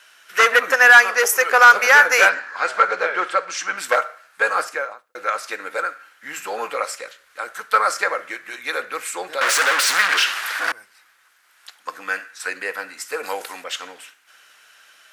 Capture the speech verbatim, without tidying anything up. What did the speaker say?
Devletten herhangi destek alan bir yer değil. Ben hasbelkader evet. dört yüz altmış şubemiz var. Ben asker, askerimi benim yüzde onudur asker. Yani kırk tane asker var. Gelen dört yüz on tanesi benim sivildir. Evet. Bakın ben Sayın Beyefendi isterim hava kurum başkanı olsun.